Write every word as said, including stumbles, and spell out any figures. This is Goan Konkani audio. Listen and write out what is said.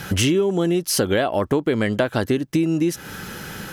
जीयो मनींत सगळ्या ऑटो पेमेंटां खातीर तीन दीस